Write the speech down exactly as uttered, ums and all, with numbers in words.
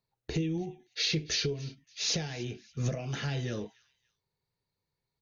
Puw, Sipsiwn, Llai, Fronhaul.